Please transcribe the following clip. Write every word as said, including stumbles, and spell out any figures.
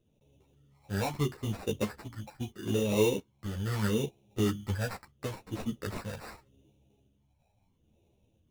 L'entreprise fait partie du groupe Leao de Neo et Dreft participe S A.